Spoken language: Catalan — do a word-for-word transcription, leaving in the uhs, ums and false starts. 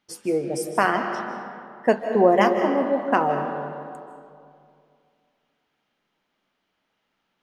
gestió i despatx, que actuarà com a vocal.